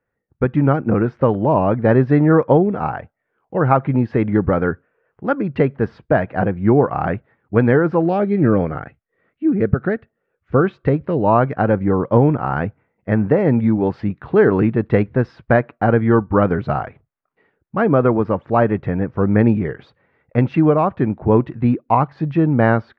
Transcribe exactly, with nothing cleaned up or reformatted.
but do not notice the log that is in your own eye? Or how can you say to your brother, let me take the speck out of your eye, when there is a log in your own eye? You hypocrite! First take the log out of your own eye, and then you will see clearly to take the speck out of your brother's eye. My mother was a flight attendant for many years, and she would often quote the oxygen mask